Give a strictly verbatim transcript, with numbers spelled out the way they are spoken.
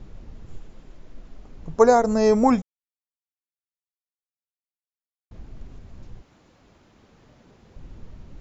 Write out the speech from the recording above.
популярные мультики.